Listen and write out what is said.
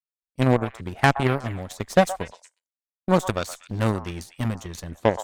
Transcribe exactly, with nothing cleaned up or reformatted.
in order to be happier and more successful. Most of us know these images and false